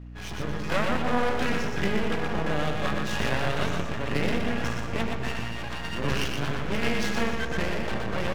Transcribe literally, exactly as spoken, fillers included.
Нужно